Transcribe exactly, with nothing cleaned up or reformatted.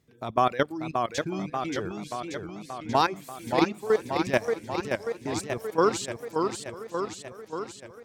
About every about two about years, about years. My favorite, my favorite, my favorite is the first, first, first, first.